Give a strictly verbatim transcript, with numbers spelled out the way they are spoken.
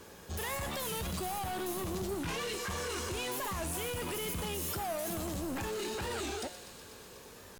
Preto no couro, em Brasil grita em coro.